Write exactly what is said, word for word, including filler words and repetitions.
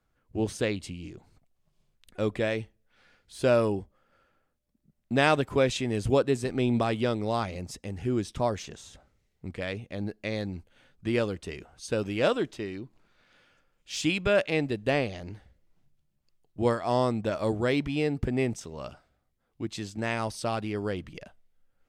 will say to you. Okay? So now the question is, what does it mean by young lions, and who is Tarshish? Okay? And and the other two. So the other two, Sheba and Dedan, were on the Arabian Peninsula, which is now Saudi Arabia.